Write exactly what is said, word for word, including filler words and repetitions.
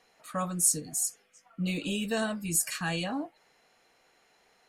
provinces: Nueva Vizcaya,